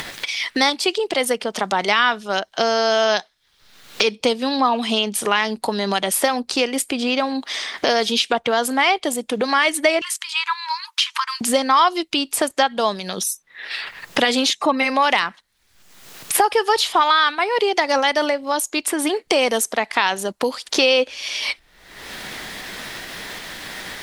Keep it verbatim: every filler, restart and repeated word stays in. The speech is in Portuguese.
Na antiga empresa que eu trabalhava, ah, ele teve um all hands lá em comemoração que eles pediram, ah, a gente bateu as metas e tudo mais, e daí eles pediram um monte, foram dezenove pizzas da Domino's pra gente comemorar. Só que eu vou te falar, a maioria da galera levou as pizzas inteiras pra casa, porque